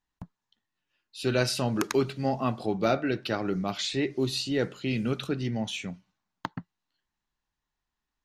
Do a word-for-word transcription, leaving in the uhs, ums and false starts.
Cela semble hautement improbable car le marché aussi a pris une autre dimension.